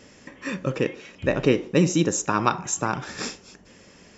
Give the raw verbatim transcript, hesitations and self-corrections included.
okay then okay then you see the stomach star